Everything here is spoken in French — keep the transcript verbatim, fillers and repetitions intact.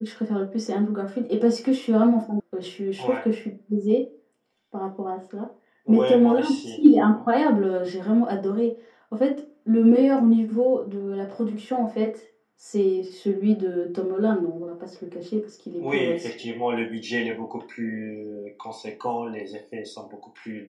Je préfère le plus, c'est Andrew Garfield et parce que je suis vraiment fan, je suis je trouve Ouais. que je suis biaisée par rapport à cela. Mais Ouais, Tom moi Holland aussi, aussi. il est incroyable, heu, j'ai vraiment adoré. En fait, le meilleur niveau de la production, en fait, c'est celui de Tom Holland, on va pas se le cacher parce qu'il est Oui, plus réussi. effectivement, le budget il est beaucoup plus conséquent, les effets sont beaucoup plus